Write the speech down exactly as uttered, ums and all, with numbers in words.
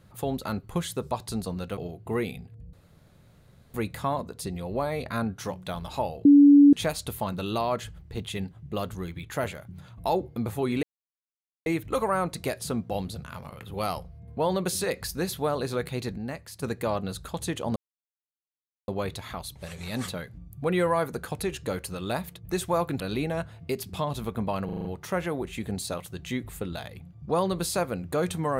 platforms and push the buttons on the door green. Every cart that's in your way and drop down the hole. Chest to find the large pigeon blood ruby treasure. Oh, and before you leave, look around to get some bombs and ammo as well. Well number six, this well is located next to the gardener's cottage on the way to House Beneviento. When you arrive at the cottage, go to the left. This well contains Alina. It's part of a combinable treasure which you can sell to the Duke for lay. Well number seven, go to Moroni